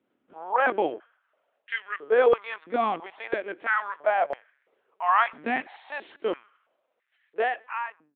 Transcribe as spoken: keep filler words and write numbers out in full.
rebel, to rebel against God. We see that in the Tower of Babel. All right, that system, that idea.